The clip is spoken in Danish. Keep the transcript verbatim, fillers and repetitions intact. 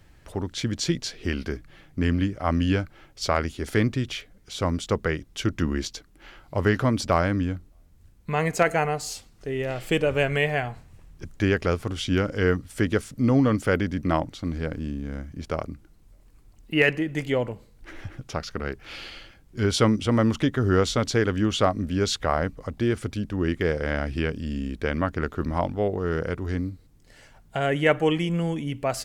produktivitetshelte, nemlig Amir Salih Effendic, som står bag Todoist. Og velkommen til dig, Amir. Mange tak, Anders. Det er fedt at være med her. Det er jeg glad for, du siger. Fik jeg nogenlunde fat i dit navn sådan her i, i starten? Ja, det, det gjorde du. Tak skal du have. Som, som man måske kan høre, så taler vi jo sammen via Skype, og det er fordi, du ikke er her i Danmark eller København. Hvor øh, er du henne? Uh, jeg bor lige nu i Barcelona.